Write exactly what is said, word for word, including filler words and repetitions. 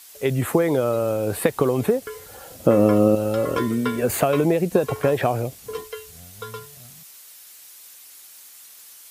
Et du foin euh, sec que l'on fait, euh, ça a le mérite d'être pris en charge.